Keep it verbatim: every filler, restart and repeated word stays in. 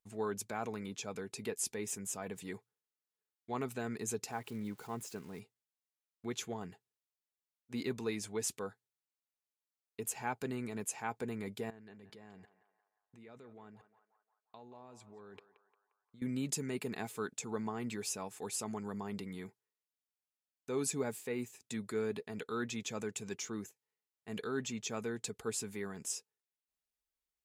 of words battling each other to get space inside of you. One of them is attacking you constantly. Which one? The Iblis whisper. It's happening and it's happening again and again. The other one, Allah's word. You need to make an effort to remind yourself or someone reminding you. Those who have faith do good and urge each other to the truth, and urge each other to perseverance.